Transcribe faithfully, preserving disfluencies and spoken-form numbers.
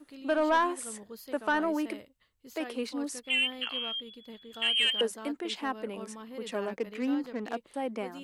But alas, the final week of vacation was spent with impish happenings which are like a dream turned upside down.